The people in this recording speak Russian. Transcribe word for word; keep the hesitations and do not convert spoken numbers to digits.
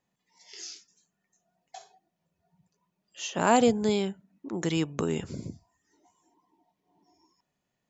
жареные грибы